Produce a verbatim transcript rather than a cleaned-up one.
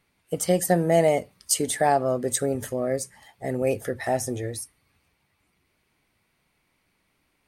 It takes a minute to travel between floors and wait for passengers.